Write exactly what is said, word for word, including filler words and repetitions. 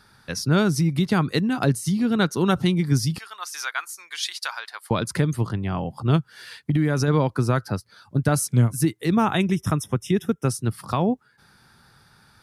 ist, ne? Sie geht ja am Ende als Siegerin, als unabhängige Siegerin aus dieser ganzen Geschichte halt hervor, als Kämpferin ja auch, ne? Wie du ja selber auch gesagt hast. Und dass ja. sie immer eigentlich transportiert wird, dass eine Frau